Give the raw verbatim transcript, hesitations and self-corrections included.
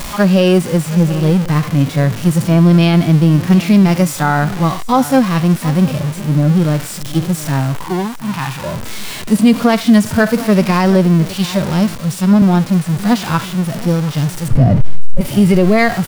For Hayes is his laid-back nature. He's a family man and being a country megastar while also having seven kids. You know he likes to keep his style cool and casual. This new collection is perfect for the guy living the t-shirt life or someone wanting some fresh options that feel just as good. It's easy to wear,